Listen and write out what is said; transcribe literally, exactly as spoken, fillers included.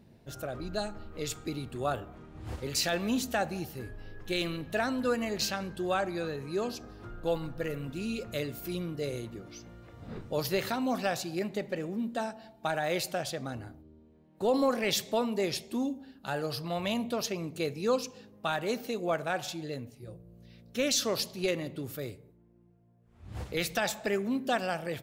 Nuestra vida espiritual. El salmista dice que entrando en el santuario de Dios comprendí el fin de ellos. Os dejamos la siguiente pregunta para esta semana. ¿Cómo respondes tú a los momentos en que Dios parece guardar silencio? ¿Qué sostiene tu fe? Estas preguntas las